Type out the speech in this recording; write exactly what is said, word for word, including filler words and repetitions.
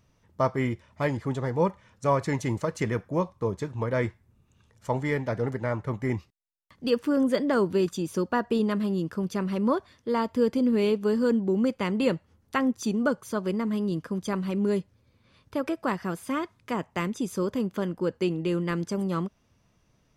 Papi hai không hai mốt do Chương trình Phát triển Liên Hợp Quốc tổ chức mới đây. Phóng viên Đài Tiếng nói Việt Nam thông tin. Địa phương dẫn đầu về chỉ số Papi năm hai không hai mốt là Thừa Thiên Huế với hơn bốn mươi tám điểm, tăng chín bậc so với năm hai không hai không. Theo kết quả khảo sát, cả tám chỉ số thành phần của tỉnh đều nằm trong nhóm